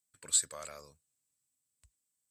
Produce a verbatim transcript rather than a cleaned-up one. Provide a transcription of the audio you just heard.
por separado.